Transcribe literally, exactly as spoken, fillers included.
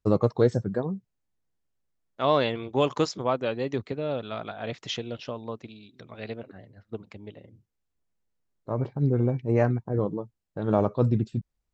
صداقات كويسه في الجامعه. اه يعني من جوه القسم بعد اعدادي وكده، لا لا عرفت شله ان شاء الله، دي اللي غالبا يعني هتفضل مكمله يعني. طب الحمد لله، هي اهم حاجه والله. فاهم، العلاقات دي بتفيد